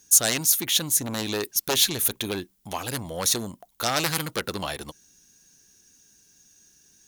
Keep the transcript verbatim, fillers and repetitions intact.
Science fiction സിനിമയിലെ special എഫക്റ്റുകൾ വളരെ മോശവും കാലഹരണപ്പെട്ടതുമായിരുന്നു.